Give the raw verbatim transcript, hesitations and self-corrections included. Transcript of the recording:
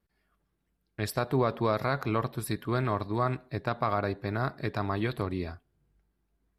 Estatubatuarrak lortu zituen orduan etapa garaipena eta maillot horia.